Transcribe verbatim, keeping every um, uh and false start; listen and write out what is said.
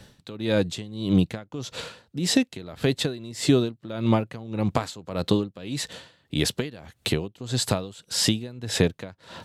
Victoria Jenny Mikakos dice que la fecha de inicio del plan marca un gran paso para todo el país y espera que otros estados sigan de cerca